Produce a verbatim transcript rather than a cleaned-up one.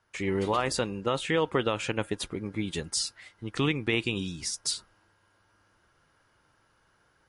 The industry relies on industrial production of its ingredients, including baking yeasts.